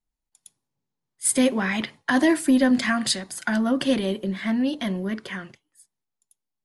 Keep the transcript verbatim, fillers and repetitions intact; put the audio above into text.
Statewide, other Freedom Townships are located in Henry and Wood counties.